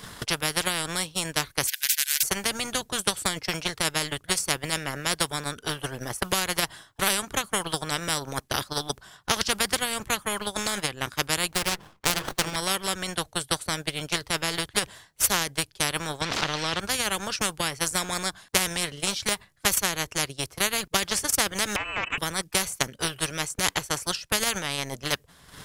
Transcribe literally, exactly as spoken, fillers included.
Kocabədi rayonu Hindar qəsəbəsində min doqquz yüz doxsan üçüncü il təvəllüdlü Səbinə Məmmədovanın öldürülməsi barədə rayon prokurorluğuna məlumat daxil olub. Ağcabədi rayon prokurorluğundan verilən xəbərə görə araşdırmalarla min doqquz yüz doxsan birinci il təvəllüdlü Sadiq Kərimovun aralarında yaranmış mübahisə zamanı dəmir linçlə xəsarətlər yetirərək bacısı Səbinə Məmmədovanı qəsdən öldürməsinə əsaslı şübhələr müəyyən edilib.